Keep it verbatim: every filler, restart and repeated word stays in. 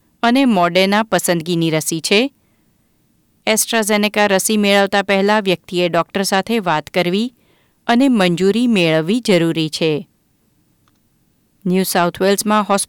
અને મોડેના પસંદગીની રસી છે. એસ્ટ્રાઝેનેકા રસી મેળવતા પહેલાં વ્યક્તિએ ડૉક્ટર સાથે વાત કરવી અને મંજૂરી મેળવવી જરૂરી છે. New south વેલ્સમાં hospital